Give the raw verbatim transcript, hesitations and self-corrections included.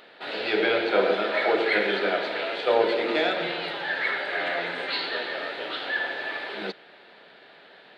in the event of an unfortunate disaster. So if you can,